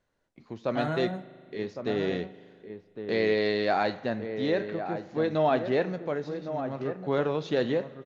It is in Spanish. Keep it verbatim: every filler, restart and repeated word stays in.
Y justamente, Ah, este, eh, a- antier creo que fue, no, ayer me parece, si no mal recuerdo, sí, ayer.